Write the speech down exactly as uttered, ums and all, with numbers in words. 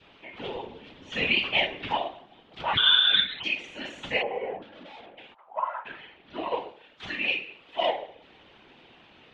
two, three, and four. Five, six, seven. One, two, three, four.